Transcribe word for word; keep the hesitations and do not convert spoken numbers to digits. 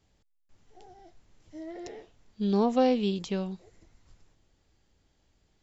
новое видео